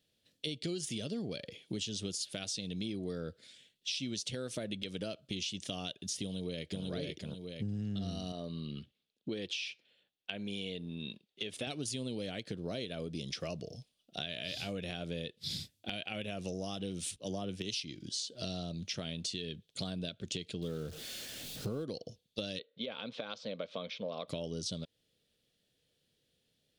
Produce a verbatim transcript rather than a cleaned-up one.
it goes the other way, which is what's fascinating to me, where she was terrified to give it up because she thought it's the only way I can write. The only way I can, mm. um, which, I mean, if that was the only way I could write, I would be in trouble. I, I, I would have it. I, I would have a lot of a lot of issues um, trying to climb that particular hurdle. But yeah, I'm fascinated by functional alcoholism.